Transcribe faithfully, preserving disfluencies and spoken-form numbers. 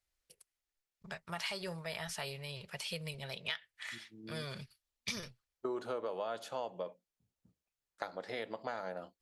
แบบมัธยมไปอาศัยอยู่ในประเทศหนึ่งอะไรเงี้ยอือืมมดูเธอแบบว่าชอบแบบต่างประเทศมากๆเลยเนาะ